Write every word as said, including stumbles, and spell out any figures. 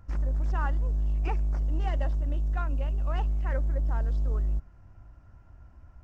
For salen, ett nederste midtgangen og ett her oppe ved talerstolen.